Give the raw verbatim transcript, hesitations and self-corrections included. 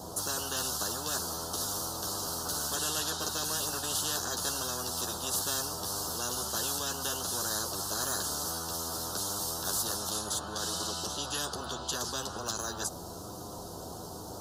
dan Taiwan. Pada laga pertama Indonesia akan melawan Kirgistan, lalu Taiwan dan Korea Utara. Asian Games dua ribu dua puluh tiga untuk cabang olahraga